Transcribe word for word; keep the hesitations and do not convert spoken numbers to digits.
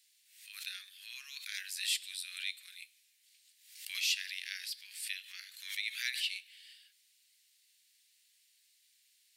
آدم‌ها رو ارزش گذاری کنیم، با شریعت، با فقه و احکام بگیم هر کی